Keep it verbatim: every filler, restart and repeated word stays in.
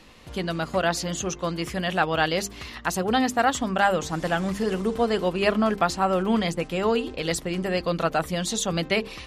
Haciendo mejoras en sus condiciones laborales, aseguran estar asombrados ante el anuncio del Grupo de Gobierno el pasado lunes de que hoy el expediente de contratación se somete